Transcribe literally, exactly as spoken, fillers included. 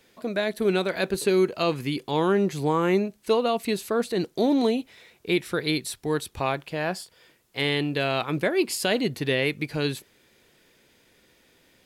Welcome back to another episode of The Orange Line, Philadelphia's first and only eight for eight sports podcast. And uh, I'm very excited today because